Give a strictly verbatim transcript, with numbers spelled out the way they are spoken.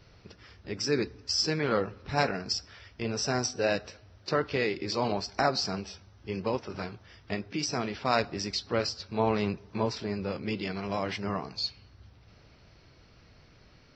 exhibit similar patterns in the sense that Turkey is almost absent in both of them, and P seventy-five is expressed mostly in, mostly in the medium and large neurons.